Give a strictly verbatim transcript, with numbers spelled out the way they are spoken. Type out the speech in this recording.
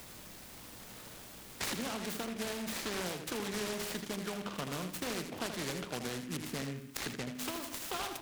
因为阿克桑篇是旧约诗篇中可能最脍炙人口的一篇诗篇。